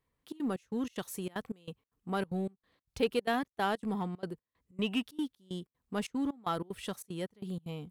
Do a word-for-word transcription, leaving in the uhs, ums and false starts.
کی مشہور شخصیات میں مرحوم ٹھیکیدار تاج محمد نگکی کی مشہور و معروف شخصیت رہی ہیں ۔